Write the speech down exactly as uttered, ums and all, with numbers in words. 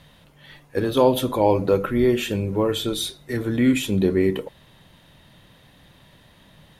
It is also called the creation versus evolution debate.